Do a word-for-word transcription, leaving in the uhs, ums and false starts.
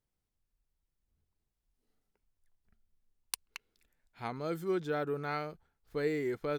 Hameviwo dzra ɖo na ƒe yeye ƒe